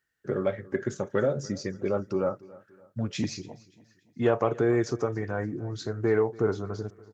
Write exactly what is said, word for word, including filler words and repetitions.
pero la gente que está afuera sí siente la altura muchísimo. Y aparte de eso también hay un sendero, pero eso no es